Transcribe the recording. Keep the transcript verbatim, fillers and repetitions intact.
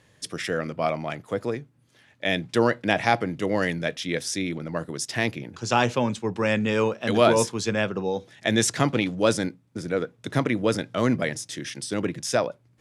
per share on the bottom line quickly. And during and that happened during that G F C when the market was tanking. Because iPhones were brand new and it the was. growth was inevitable. And this company wasn't, there's another, the company wasn't owned by institutions, so nobody could sell it.